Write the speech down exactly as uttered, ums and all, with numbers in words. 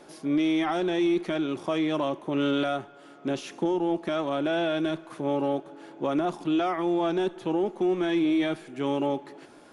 نثني عليك الخير كله نشكرك ولا نكفرك ونخلع ونترك من يفجرك